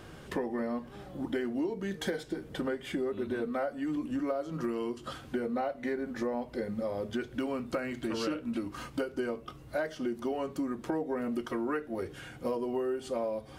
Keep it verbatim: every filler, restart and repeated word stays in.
program, they will be tested to make sure that mm-hmm. they're not u utilizing drugs, they're not getting drunk and uh, just doing things they Correct. shouldn't do, that they're actually going through the program the correct way. In other words, uh,